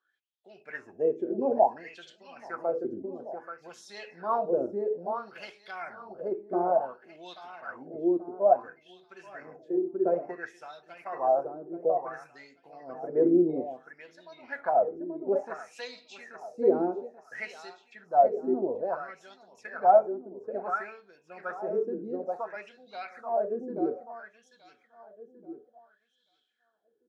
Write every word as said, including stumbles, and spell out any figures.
com o presidente, normalmente a diplomacia faz o seguinte: você manda um recado para o outro país. Olha, o presidente está interessado em falar com o presidente, com o primeiro-ministro. Você manda um recado. Você sente se há receptividade. Se não houver, não adianta você ligar, porque você não vai ser recebido, só vai divulgar que não vai receber.